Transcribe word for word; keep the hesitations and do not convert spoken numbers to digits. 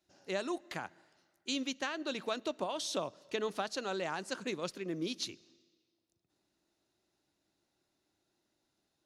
e a Lucca, invitandoli quanto posso che non facciano alleanza con i vostri nemici.